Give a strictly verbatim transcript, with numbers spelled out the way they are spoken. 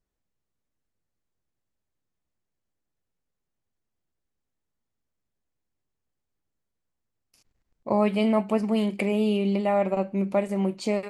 Oye, no, pues muy increíble, la verdad, me parece muy chévere.